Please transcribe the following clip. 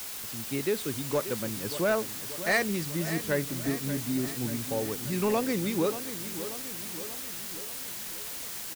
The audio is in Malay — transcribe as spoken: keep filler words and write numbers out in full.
in K dia, so he got the money as well, and he's busy trying to build new deals moving forward. He's no longer in WeWork.